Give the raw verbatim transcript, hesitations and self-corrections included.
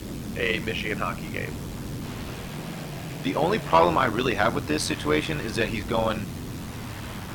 a Michigan hockey game. The only problem I really have with this situation is that he's going